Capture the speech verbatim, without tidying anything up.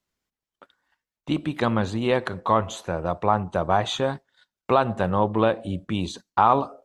Típica masia que consta de planta baixa, planta noble i pis alt